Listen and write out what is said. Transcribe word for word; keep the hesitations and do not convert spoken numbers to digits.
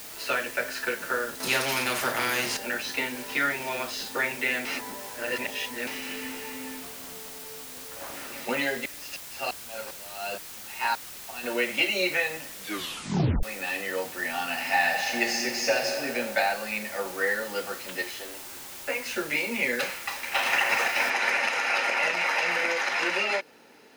Side effects could occur: yellowing of her eyes and her skin, hearing loss, brain damage. When you're uh, have to find a way to get even, nine-year-old Brianna has. She has successfully been battling a rare liver condition. Thanks for being here. And, and your, your little